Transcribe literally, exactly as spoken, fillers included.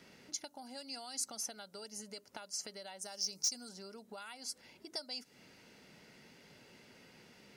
com reuniões com senadores e deputados federais argentinos e uruguaios e também